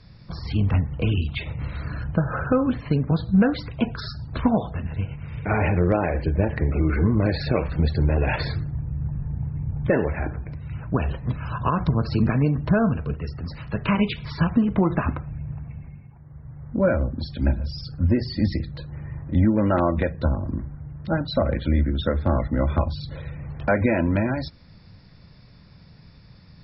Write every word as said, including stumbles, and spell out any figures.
seemed an age. The whole thing was most extraordinary. I had arrived at that conclusion myself, Mister Melas. Then what happened? Well, after what seemed an interminable distance, the carriage suddenly pulled up. Well, Mister Melas, this is it. You will now get down. I'm sorry to leave you so far from your house. Again, may I...